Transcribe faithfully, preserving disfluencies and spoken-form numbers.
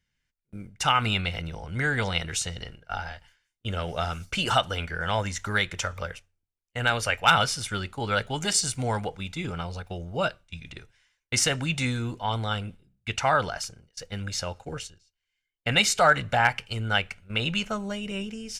Tommy Emmanuel and Muriel Anderson and, uh, you know, um, Pete Huttlinger and all these great guitar players. And I was like, wow, this is really cool. They're like, well, this is more what we do. And I was like, well, what do you do? They said, we do online guitar lessons and we sell courses. And they started back in like maybe the late eighties.